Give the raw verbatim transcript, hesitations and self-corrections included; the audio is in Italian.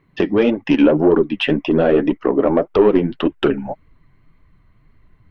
seguenti il lavoro di centinaia di programmatori in tutto il mondo.